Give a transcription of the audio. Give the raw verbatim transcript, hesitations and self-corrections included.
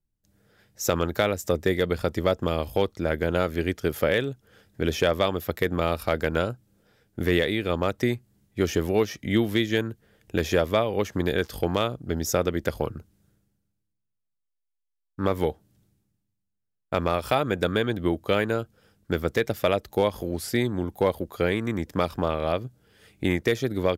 סמנכ"ל אסטרטגיה בחטיבת מערכות להגנה אווירית רפאל ולשעבר מפקד מערך ההגנה, ויאיר רמתי, יושב ראש U-Vision, לשעבר ראש מנהלת חומה במשרד הביטחון. מבוא. המערכה המדממת באוקראינה מבטאת הפעלת כוח רוסי מול כוח אוקראיני נתמך מערב. היא ניטשת כבר